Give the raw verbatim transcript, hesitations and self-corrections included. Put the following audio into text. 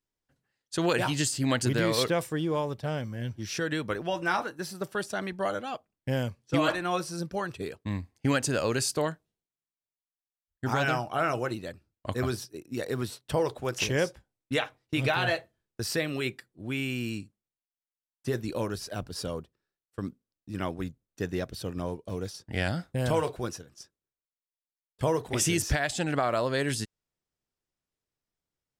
So what? Yeah. He just he went to we the do stuff for you all the time, man. You sure do, buddy. Well, now that this is the first time you brought it up, yeah. So went, I didn't know this is important to you. Mm. He went to the Otis store. Your brother? I don't know. I don't know what he did. Okay. It was yeah. It was total coincidence. Chip. Yeah, he okay. got it the same week we did the Otis episode. From you know we did the episode on Otis. Yeah. yeah. Total coincidence. Total coincidence. Is he as passionate about elevators?